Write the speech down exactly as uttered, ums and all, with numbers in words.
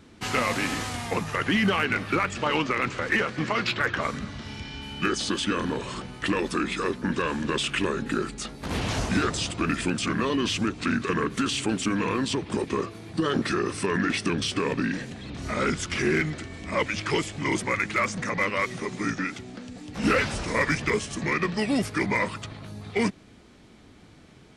Derby, und verdiene einen Platz bei unseren verehrten Vollstreckern. Letztes Jahr noch klaute ich alten Damen das Kleingeld. Jetzt bin ich funktionales Mitglied einer dysfunktionalen Subgruppe. Danke, Vernichtungsderby. Als Kind habe ich kostenlos meine Klassenkameraden verprügelt. Jetzt habe ich das zu meinem Beruf gemacht. Und